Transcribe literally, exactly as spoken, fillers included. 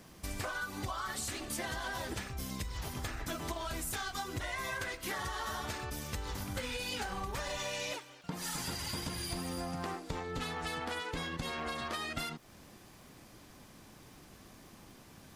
From Washington, the voice of America, V O A.